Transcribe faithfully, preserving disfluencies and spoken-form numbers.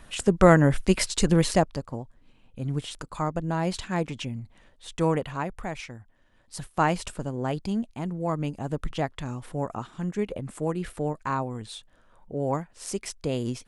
the burner fixed to the receptacle in which the carbonized hydrogen, stored at high pressure, sufficed for the lighting and warming of the projectile for one hundred forty-four hours, or six days